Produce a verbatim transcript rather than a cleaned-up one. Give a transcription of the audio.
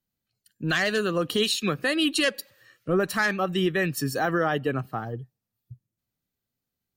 Neither the location within Egypt nor the time of the events is ever identified.